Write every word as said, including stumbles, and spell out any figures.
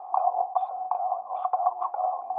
Dalt s'entraven els carros cap a l'interior.